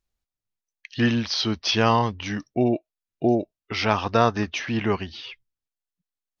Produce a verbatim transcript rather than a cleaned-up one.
Il se tient du au au jardin des Tuileries.